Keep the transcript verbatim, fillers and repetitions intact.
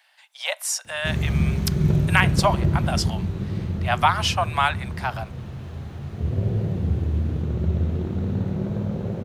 Jetzt äh, im... Nein, sorry, andersrum. Der war schon mal in Quarantäne.